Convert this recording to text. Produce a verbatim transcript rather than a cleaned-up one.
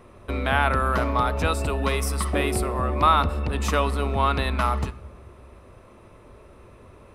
matter? Am I just a waste of space, or am I the chosen one and object?